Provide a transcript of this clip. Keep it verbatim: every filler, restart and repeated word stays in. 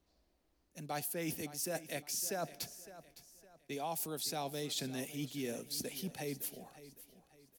and by faith accept, accept the offer of salvation that he gives, that he paid for.